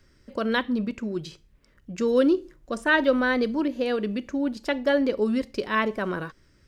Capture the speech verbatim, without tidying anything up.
ko natni bituuji joni ko Sadio Mane ɓuri heewde bituuji caggal nde o wirti Henri Camara